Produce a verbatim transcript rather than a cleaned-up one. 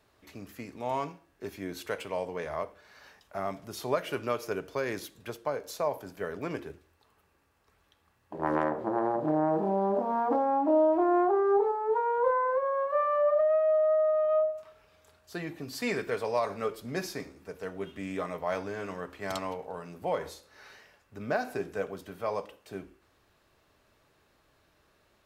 eighteen feet long if you stretch it all the way out. Um, the selection of notes that it plays just by itself is very limited. So you can see that there's a lot of notes missing that there would be on a violin or a piano or in the voice. The method that was developed to